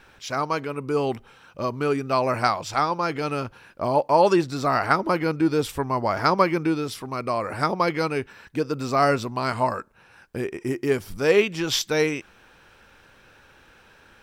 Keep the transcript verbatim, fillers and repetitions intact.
How am I going to build a million dollar house? How am I going to, all, all these desires, how am I going to do this for my wife? How am I going to do this for my daughter? How am I going to get the desires of my heart? If they just stay